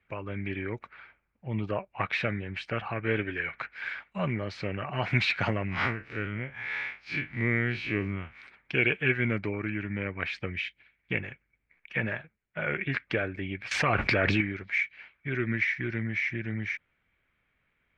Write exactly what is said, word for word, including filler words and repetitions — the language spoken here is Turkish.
Balığın biri yok. Onu da akşam yemişler. Haber bile yok. Ondan sonra almış kalan balıklarını çıkmış yoluna. Geri evine doğru yürümeye başlamış. Gene gene e, ilk geldiği gibi saatlerce yürümüş. Yürümüş, yürümüş, yürümüş.